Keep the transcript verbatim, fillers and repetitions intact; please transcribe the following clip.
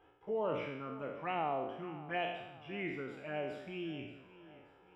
portion of the crowd who met Jesus as he